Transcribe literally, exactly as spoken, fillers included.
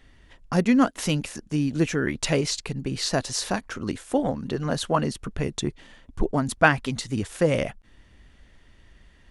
I do not think that the literary taste can be satisfactorily formed unless one is prepared to put one's back into the affair.